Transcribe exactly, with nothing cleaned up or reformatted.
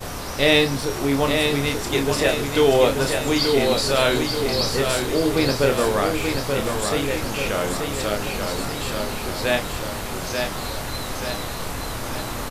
And we wanted, and we needed to get this out the door this weekend, so it's all been a bit of a rush. And you'll see that in the show. So, Zach, Zach.